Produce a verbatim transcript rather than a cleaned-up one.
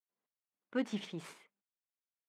Petit-fils.